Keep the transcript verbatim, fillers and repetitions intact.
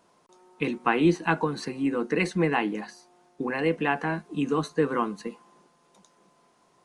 El país ha conseguido tres medallas, una de plata y dos de bronce.